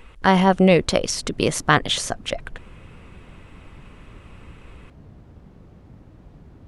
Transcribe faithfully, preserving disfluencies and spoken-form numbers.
I have no taste to be a Spanish subject.